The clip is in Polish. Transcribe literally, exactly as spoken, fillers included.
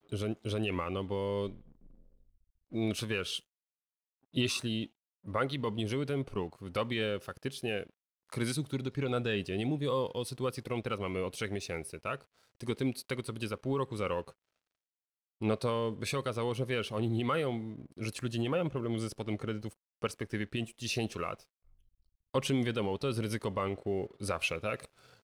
że, że nie ma, no bo znaczy wiesz, jeśli banki by obniżyły ten próg w dobie faktycznie kryzysu, który dopiero nadejdzie, nie mówię o, o sytuacji, którą teraz mamy od trzech miesięcy, tak? Tylko tym, tego, co będzie za pół roku, za rok, no to by się okazało, że wiesz, oni nie mają, że ci ludzie nie mają problemu ze spłatem kredytów w perspektywie pięć do dziesięciu lat. O czym wiadomo, to jest ryzyko banku zawsze, tak?